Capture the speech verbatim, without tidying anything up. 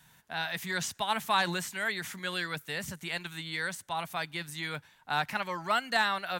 Uh, if you're a Spotify listener, you're familiar with this. At the end of the year, Spotify gives you uh, kind of a rundown of